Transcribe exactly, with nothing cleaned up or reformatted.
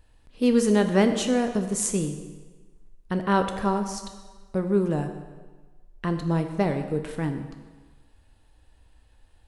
He was an adventurer of the sea, an outcast, a ruler, and my very good friend.